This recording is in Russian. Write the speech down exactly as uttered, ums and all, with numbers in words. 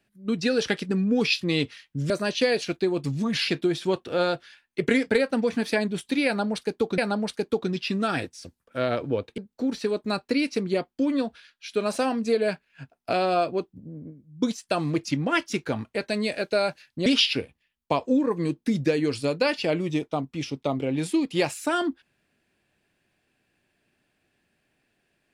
ну, делаешь какие-то мощные, означает, что ты вот выше, то есть вот... Э, и при, при этом, в общем, вся индустрия, она, можно сказать, только, она, можно сказать, только начинается. Э, вот. И в курсе вот на третьем я понял, что на самом деле э, вот быть там математиком, это не, это не вещи. По уровню ты даешь задачи, а люди там пишут, там реализуют. Я сам...